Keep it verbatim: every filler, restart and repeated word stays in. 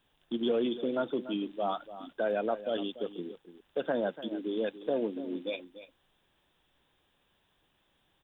ဒီလိုကြီးစိတ်နှဆုပ်ပြီးကတာယာလောက်ရရေးအတွက်ကိုသက်ဆိုင်ရာပြည်သူတွေရဲ့ဆက်ဝင်တွေနဲ့